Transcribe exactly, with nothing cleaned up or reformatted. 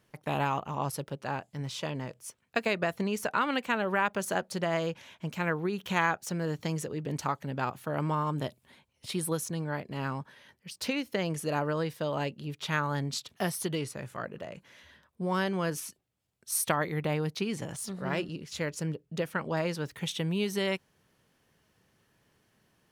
Check that out. I'll also put that in the show notes. Okay, Bethany, so I'm going to kind of wrap us up today and kind of recap some of the things that we've been talking about for a mom that she's listening right now. There's two things that I really feel like you've challenged us to do so far today. One was start your day with Jesus, mm-hmm. right? You shared some different ways with Christian music.